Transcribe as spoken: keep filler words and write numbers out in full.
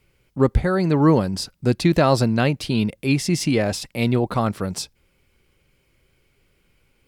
Repairing the Ruins, the two thousand nineteen A C C S Annual Conference.